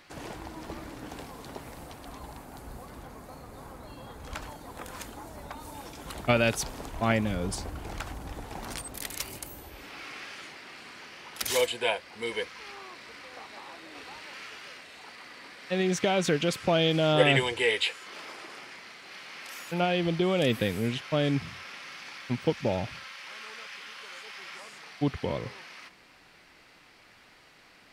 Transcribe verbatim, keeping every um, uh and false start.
Oh, that's my nose. Roger that. Moving. And these guys are just playing. Uh, Ready to engage. They're not even doing anything. They're just playing some football. Football.